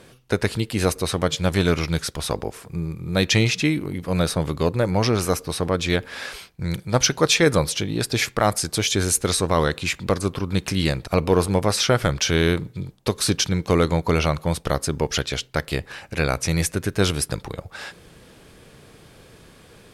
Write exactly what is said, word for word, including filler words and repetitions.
te techniki zastosować na wiele różnych sposobów. Najczęściej one są wygodne, możesz zastosować je na przykład siedząc, czyli jesteś w pracy, coś cię zestresowało, jakiś bardzo trudny klient, albo rozmowa z szefem, czy toksycznym kolegą, koleżanką z pracy, bo przecież takie relacje niestety też występują.